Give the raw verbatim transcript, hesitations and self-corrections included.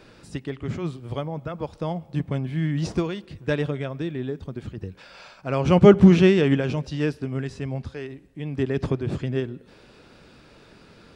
C'est quelque chose vraiment d'important du point de vue historique d'aller regarder les lettres de Friedel. Alors Jean-Paul Pouget a eu la gentillesse de me laisser montrer une des lettres de Friedel